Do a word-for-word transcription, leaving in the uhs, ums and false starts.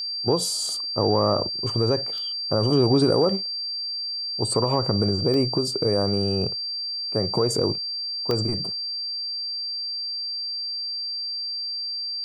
بص، هو مش متذكر، انا ما شفتش غير الجزء الاول. والصراحه كان بالنسبه لي جزء يعني كان كويس قوي، كويس جدا.